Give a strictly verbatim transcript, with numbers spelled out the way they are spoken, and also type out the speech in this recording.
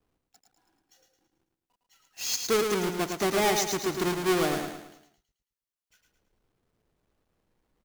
Что ты не повторяешь что-то другое?